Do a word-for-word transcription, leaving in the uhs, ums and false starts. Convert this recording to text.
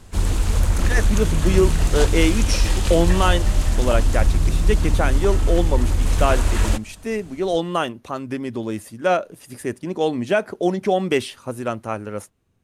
Evet, biliyorsun bu yıl E üç online olarak gerçekleşecek. Geçen yıl olmamıştı, iptal edilmişti. Bu yıl online, pandemi dolayısıyla fiziksel etkinlik olmayacak. on iki on beş Haziran tarihleri arasında